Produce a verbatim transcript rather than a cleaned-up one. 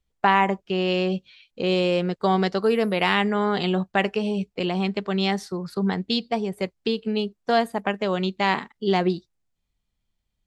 parques, eh, me- como me tocó ir en verano, en los parques este, la gente ponía su- sus mantitas y hacer picnic, toda esa parte bonita la vi.